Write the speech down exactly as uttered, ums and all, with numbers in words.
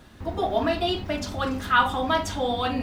ก็บอกว่าไม่ได้ไปชนเขาเขามาชน